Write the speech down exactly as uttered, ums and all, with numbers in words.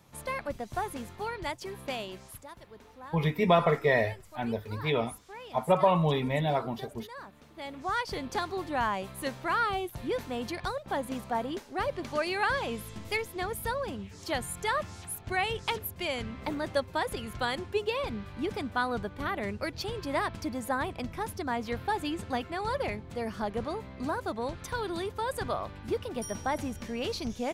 Start with the Fuzzies form that's your fave. Stuff it with flowers. Positiva perquè, en definitiva, apropa el moviment a la consecució. Then wash and tumble dry. Surprise! You've made your own Fuzzies, buddy, right before your eyes. There's no sewing. Just stuff, spray, and spin, and let the Fuzzies fun begin. You can follow the pattern or change it up to design and customize your Fuzzies like no other. They're huggable, lovable, totally fuzzable. You can get the Fuzzies Creation Kit